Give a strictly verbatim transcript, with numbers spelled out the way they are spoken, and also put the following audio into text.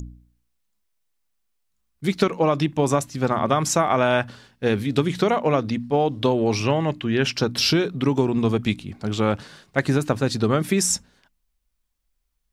Victor Oladipo za Stevena Adamsa, ale do Victora Oladipo dołożono tu jeszcze trzy drugorundowe piki. Także taki zestaw leci do Memphis.